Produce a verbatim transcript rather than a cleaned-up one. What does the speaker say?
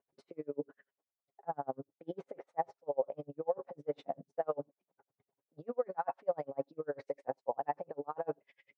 to um, be successful in your position. So you were not feeling like you were successful. And I think a lot of